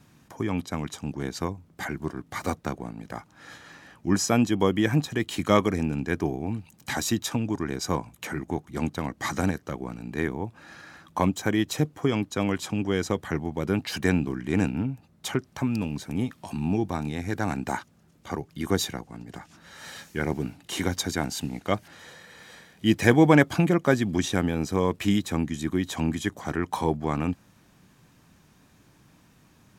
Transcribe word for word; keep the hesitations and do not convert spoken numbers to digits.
포영장을 청구해서 발부를 받았다고 합니다. 울산지법이 한 차례 기각을 했는데도 다시 청구를 해서 결국 영장을 받아냈다고 하는데요. 검찰이 체포영장을 청구해서 발부받은 주된 논리는 철탑농성이 업무방해에 해당한다. 바로 이것이라고 합니다. 여러분, 기가 차지 않습니까? 이 대법원의 판결까지 무시하면서 비정규직의 정규직화를 거부하는